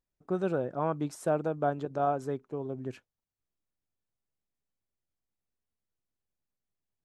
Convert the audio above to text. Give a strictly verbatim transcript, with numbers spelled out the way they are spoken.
Haklıdır da ama bilgisayarda bence daha zevkli olabilir.